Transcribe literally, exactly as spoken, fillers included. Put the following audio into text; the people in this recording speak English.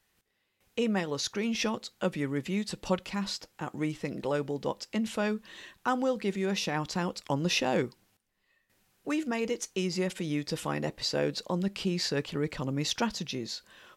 Email a screenshot of your review to podcast at rethink global dot info and we'll give you a shout out on the show. We've made it easier for you to find episodes on the key circular economy strategies,